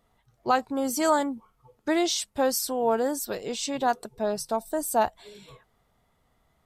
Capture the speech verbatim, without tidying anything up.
Like New Zealand, British postal orders were issued at the post office at